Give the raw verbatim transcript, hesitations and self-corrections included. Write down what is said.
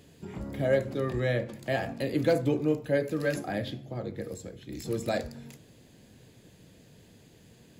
Character rare. And, and if you guys don't know, character rares are actually quite hard to get also actually. So it's like